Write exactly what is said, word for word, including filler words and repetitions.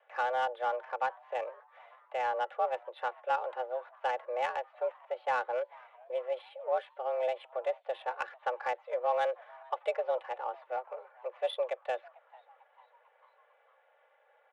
Carla John Kabat-Zinn. Der Naturwissenschaftler untersucht seit mehr als fünfzig Jahren, wie sich ursprünglich buddhistische Achtsamkeitsübungen auf die Gesundheit auswirken. Inzwischen gibt es